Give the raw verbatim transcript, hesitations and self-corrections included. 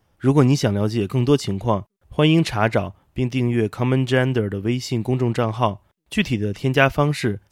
如果你想了解更多情况，欢迎查找并订阅 Common Gender 的微信公众账号，具体的添加方式